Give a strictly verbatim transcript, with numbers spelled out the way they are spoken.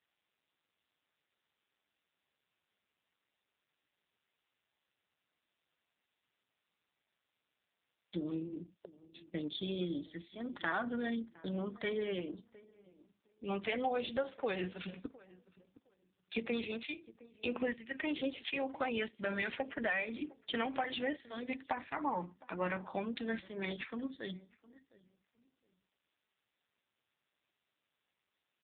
Sim, tem que ser centrado, né? E não ter, não ter nojo das coisas. Que tem gente, inclusive tem gente que eu conheço da minha faculdade que não pode ver sangue que passa mal. Agora, como que vai ser médico, eu não sei.